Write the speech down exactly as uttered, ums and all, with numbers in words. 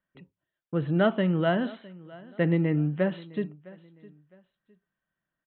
was nothing less than an invested